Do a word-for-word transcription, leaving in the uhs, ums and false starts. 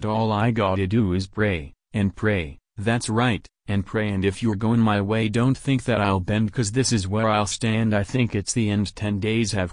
All I gotta do is pray, and pray, that's right, and pray, and if you're going my way don't think that I'll bend, cause this is where I'll stand. I think it's the end. ten days have